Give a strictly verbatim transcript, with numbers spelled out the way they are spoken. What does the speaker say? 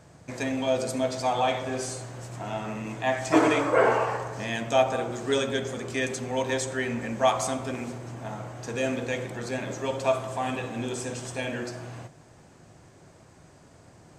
The thing was, as much as I liked this um, activity and thought that it was really good for the kids in world history and, and brought something uh, to them that they could present, it was real tough to find it in the new essential standards.